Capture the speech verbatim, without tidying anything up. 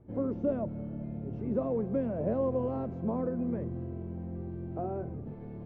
for herself, and she's always been a hell of a lot smarter than me. Uh,